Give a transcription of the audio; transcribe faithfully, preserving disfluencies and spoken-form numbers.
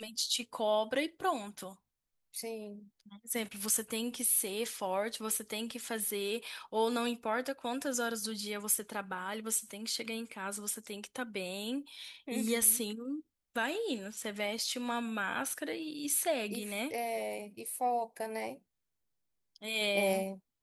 realmente te cobra e pronto. sim, Por exemplo, você tem que ser forte, você tem que fazer, ou não importa quantas horas do dia você trabalha, você tem que chegar em casa, você tem que estar bem, e uhum. assim vai indo. Você veste uma máscara e, e E, segue, f- né? é, e foca, né? É. É.